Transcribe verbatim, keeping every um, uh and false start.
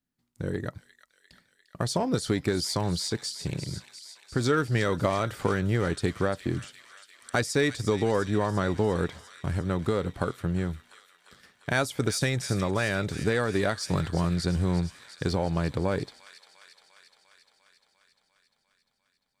There you go. Our psalm this week is Psalm sixteen. Preserve me, O God, for in you I take refuge. I say to the Lord, you are my Lord. I have no good apart from you. As for the saints in the land, they are the excellent ones in whom is all my delight.